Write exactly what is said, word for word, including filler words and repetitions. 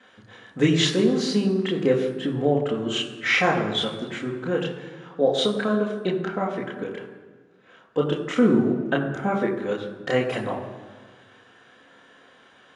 These things seem to give to mortals shadows of the true good, or some kind of imperfect good. But the true and perfect good they cannot.